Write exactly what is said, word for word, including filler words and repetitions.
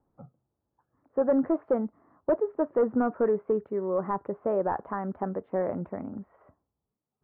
So then, Kristen, what does the FSMA produce safety rule have to say about time, temperature, and turnings?